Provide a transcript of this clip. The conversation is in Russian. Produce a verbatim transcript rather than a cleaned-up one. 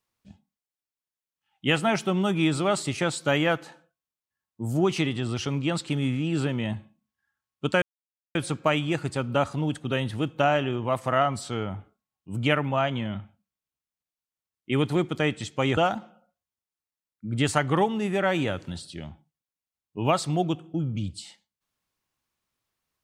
Я знаю, что многие из вас сейчас стоят в очереди за шенгенскими визами, пытаются поехать отдохнуть куда-нибудь в Италию, во Францию, в Германию. И вот вы пытаетесь поехать туда, где с огромной вероятностью вас могут убить.